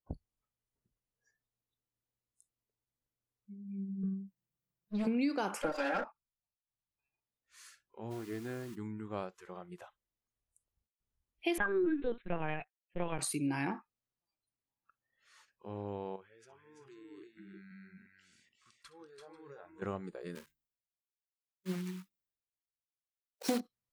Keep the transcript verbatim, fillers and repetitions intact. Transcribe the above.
음, 육류가 들어가요? 어, 얘는 육류가 들어갑니다. 해산물도 들어갈, 들어갈 수 있나요? 어, 해산물이, 음, 보통 해산물은 안 들어갑니다, 얘는. 음, 국,